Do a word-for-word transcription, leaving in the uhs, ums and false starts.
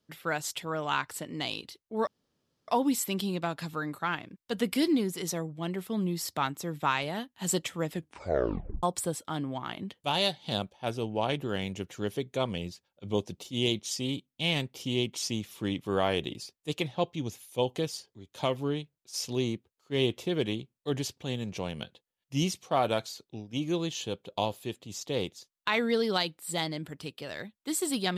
for us to relax at night. We're always thinking about covering crime. But the good news is our wonderful new sponsor, Viia, has a terrific program that helps us unwind. Viia Hemp has a wide range of terrific gummies of both the T H C and T H C-free varieties. They can help you with focus, recovery, sleep, creativity, or just plain enjoyment. These products legally ship to all fifty states. I really liked Zen in particular. This is a yummy